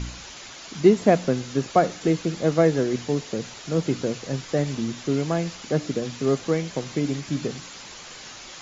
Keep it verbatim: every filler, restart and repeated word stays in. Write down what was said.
This happens despite placing advisory posters, notices and standees to remind residents to refrain from feeding pigeons.